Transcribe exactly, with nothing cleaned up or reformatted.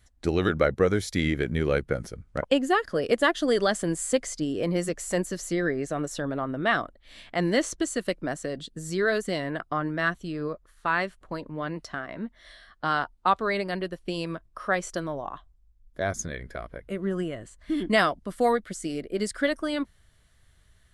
Delivered by Brother Steve at New Life Benson. Right. Exactly. It's actually lesson sixty in his extensive series on the Sermon on the Mount. And this specific message zeroes in on Matthew five point one time, uh, operating under the theme Christ and the Law. Fascinating topic. It really is. Now, before we proceed, it is critically important